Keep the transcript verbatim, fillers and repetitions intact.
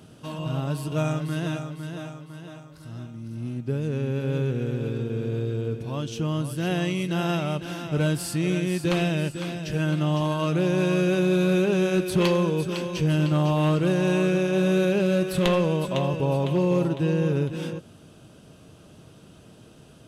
از غم خمیده پاشو زینب رسیده کنار تو، کنار تو آب آورده.